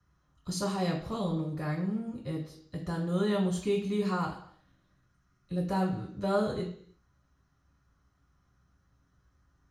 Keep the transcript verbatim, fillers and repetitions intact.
Og så har jeg prøvet nogle gange, at, at der er noget, jeg måske ikke lige har, eller der har været et,